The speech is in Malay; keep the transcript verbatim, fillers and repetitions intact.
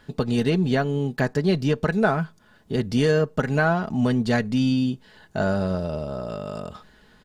pengirim yang katanya dia pernah ya dia pernah menjadi uh,